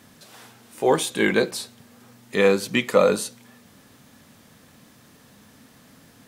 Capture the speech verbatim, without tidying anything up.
for students is because